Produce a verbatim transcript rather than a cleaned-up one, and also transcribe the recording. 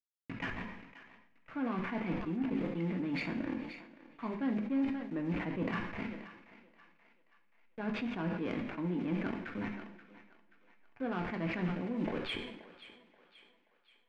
特老太太紧紧地盯着那扇门，好半天门才被打开。小七小姐从里面走出来，特老太太上前问过去：“